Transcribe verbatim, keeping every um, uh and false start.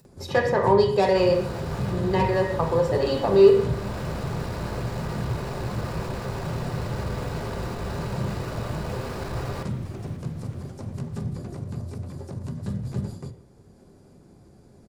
Strips are only getting negative publicity, but we